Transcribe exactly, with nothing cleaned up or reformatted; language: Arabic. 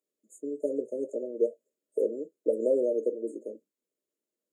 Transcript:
بس انت تعمل حاجة كمان ده، فاهمني؟ يعني ناوي يعني تعمل جزء تاني.